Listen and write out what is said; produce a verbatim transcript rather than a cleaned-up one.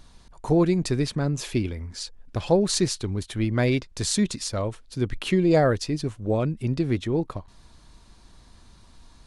According to this man's feelings, the whole system was to be made to suit itself to the peculiarities of one individual car.